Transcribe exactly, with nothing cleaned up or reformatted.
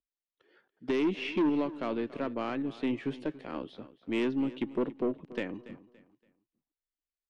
Deixe o local de trabalho sem justa causa, mesmo que por pouco tempo.